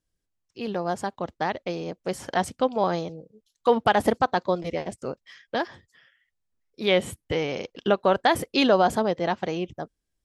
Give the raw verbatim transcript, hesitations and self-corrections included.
y lo vas a cortar, eh, pues así como en, como para hacer patacón, dirías tú, ¿no? Y este, lo cortas y lo vas a meter a freír también.